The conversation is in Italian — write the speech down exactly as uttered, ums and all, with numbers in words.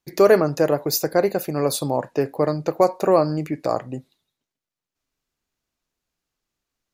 Vittore manterrà questa carica fino alla sua morte, quarantaquattro anni più tardi.